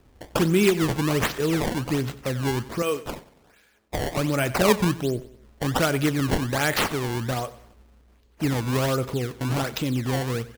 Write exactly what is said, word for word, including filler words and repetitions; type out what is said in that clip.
to me, it was the most illustrative of your approach. And when I tell people and try to give them some backstory about, you know, the article and how it came together,